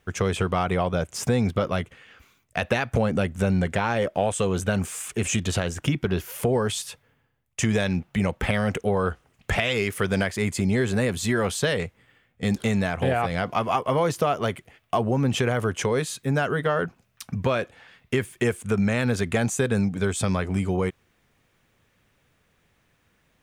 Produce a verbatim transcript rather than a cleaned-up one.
her choice, her body, all that things. But like at that point, like then the guy also is then, f- if she decides to keep it, is forced to then, you know, parent or pay for the next eighteen years, and they have zero say in, in that whole yeah. thing. I've, I've I've always thought like a woman should have her choice in that regard, but if if the man is against it and there's some like legal way